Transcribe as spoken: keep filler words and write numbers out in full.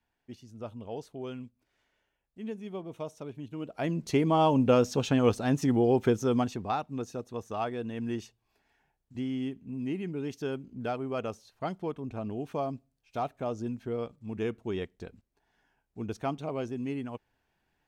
wichtigsten Sachen rausholen. Intensiver befasst habe ich mich nur mit einem Thema und das ist wahrscheinlich auch das Einzige, worauf jetzt äh, manche warten, dass ich dazu was sage, nämlich die Medienberichte darüber, dass Frankfurt und Hannover startklar sind für Modellprojekte. Und das kam teilweise in Medien auch